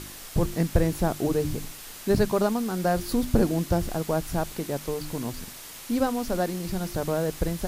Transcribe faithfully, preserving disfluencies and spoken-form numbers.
por, en Prensa U D G. Les recordamos mandar sus preguntas al WhatsApp que ya todos conocen. Y vamos a dar inicio a nuestra rueda de prensa